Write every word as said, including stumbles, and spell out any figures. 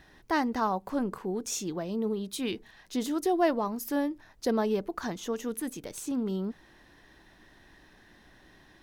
但道困苦岂为奴一句，指出这位王孙怎么也不肯说出自己的姓名。